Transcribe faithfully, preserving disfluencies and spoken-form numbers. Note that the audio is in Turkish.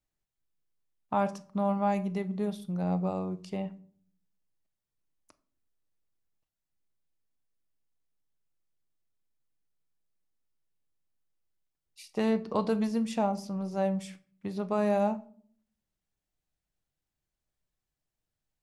Artık normal gidebiliyorsun galiba o ülkeye. İşte o da bizim şansımızaymış. Bizi bayağı